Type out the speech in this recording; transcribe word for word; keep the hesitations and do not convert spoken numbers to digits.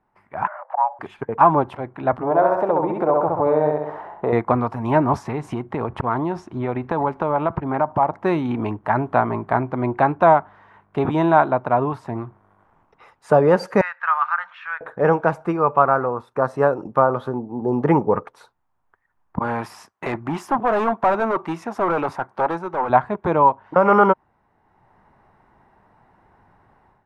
Amo Shrek. La primera vez que lo vi creo que fue eh, cuando tenía, no sé, siete, ocho años y ahorita he vuelto a ver la primera parte y me encanta, me encanta, me encanta qué bien la, la traducen. ¿Sabías que trabajar en Shrek era un castigo para los que hacían, para los en, en DreamWorks? Pues he visto por ahí un par de noticias sobre los actores de doblaje, pero No, no, no, no.